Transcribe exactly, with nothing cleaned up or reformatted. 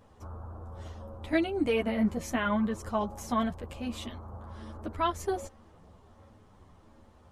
Turning data into sound is called sonification. The process